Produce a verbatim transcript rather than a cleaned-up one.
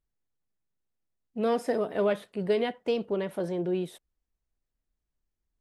Nossa, eu, eu acho que ganha tempo, né, fazendo isso.